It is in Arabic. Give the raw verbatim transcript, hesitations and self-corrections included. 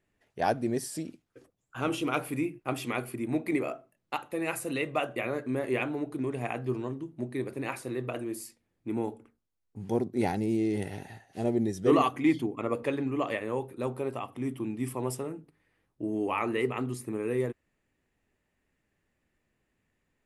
يعدي ميسي. همشي معاك في دي، همشي معاك في دي، ممكن يبقى أ- تاني احسن لعيب بعد يعني، أنا- ما- يا عم ممكن نقول هيعدي رونالدو، ممكن يبقى تاني احسن لعيب بعد ميسي، نيمار. برضه يعني انا بالنسبه لولا لي مش. عقليته، انا بتكلم لولا يعني، هو لو كانت عقليته نظيفه مثلا، وعن لعيب عنده استمراريه